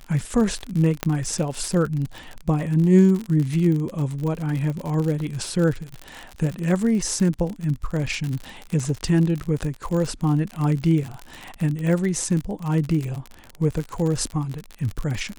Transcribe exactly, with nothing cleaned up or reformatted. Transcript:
I first make myself certain by a new review of what I have already asserted, that every simple impression is attended with a correspondent idea, and every simple idea with a correspondent impression.